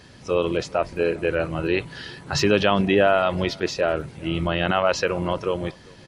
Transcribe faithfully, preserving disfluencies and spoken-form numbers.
todo el staff de, de Real Madrid. Ha sido ya un día muy especial y mañana va a ser un otro muy